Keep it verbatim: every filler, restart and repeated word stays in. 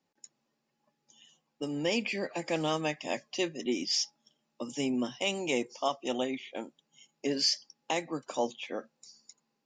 The major economic activities of the Mahenge population is agriculture.